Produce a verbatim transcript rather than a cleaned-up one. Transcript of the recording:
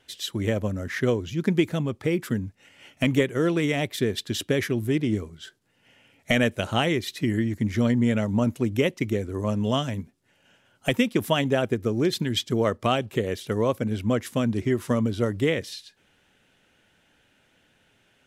we have on our shows. You can become a patron and get early access to special videos. And at the highest tier, you can join me in our monthly get-together online. I think you'll find out that the listeners to our podcast are often as much fun to hear from as our guests.